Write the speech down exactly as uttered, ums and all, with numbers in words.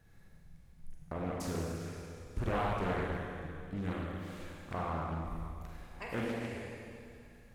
um, to put out there, you know, um, and